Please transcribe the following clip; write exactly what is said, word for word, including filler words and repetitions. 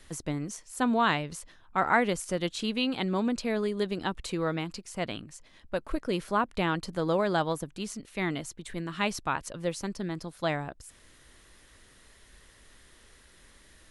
Husbands, some wives, are artists at achieving and momentarily living up to romantic settings, but quickly flop down to the lower levels of decent fairness between the high spots of their sentimental flare-ups.